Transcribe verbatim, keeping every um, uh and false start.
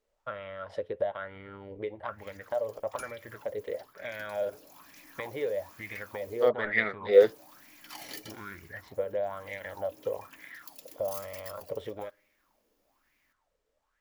eh, sekitaran bin ah bukan Bintaro, apa namanya itu dekat itu ya, eh, Ben Hill ya, di dekat Ben Hill. Oh Ben Hill, iya. Hmm, nasi padang yang enak tuh. Eh, terus juga